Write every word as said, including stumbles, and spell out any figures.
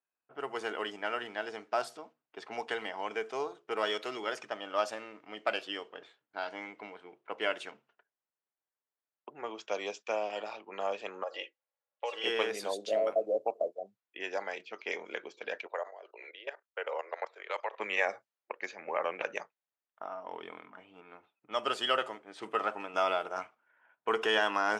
Pero pues el original original es en Pasto, que es como que el mejor de todos, pero hay otros lugares que también lo hacen muy parecido, pues, o sea, hacen como su propia versión. Me gustaría estar alguna vez en una allí, Sí, porque pues mi eso es novia chimba. allá de Popayán y ella me ha dicho que le gustaría que fuéramos algún día, pero no hemos tenido la oportunidad porque se mudaron de allá. Ah, obvio, me imagino. No, pero sí lo recom súper recomendado, la verdad. Porque además